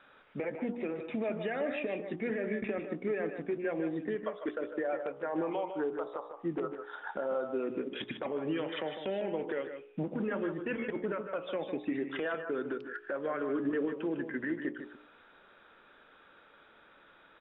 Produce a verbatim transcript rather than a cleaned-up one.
Bah écoute, euh, tout va bien. Je suis un petit peu, j'avoue, j'ai un petit peu, un petit peu de nervosité parce que ça fait, ça fait un moment que je n'avais pas sorti de, euh, de, de, j'étais pas revenu en chanson, donc euh, beaucoup de nervosité, mais beaucoup d'impatience aussi. J'ai très hâte de, d'avoir le, les retours du public et tout.